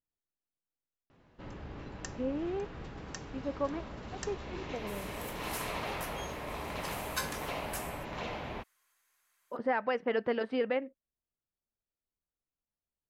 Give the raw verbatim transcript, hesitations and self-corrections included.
¿Qué? ¿Y se come ese gente? O sea, pues, pero te lo sirven.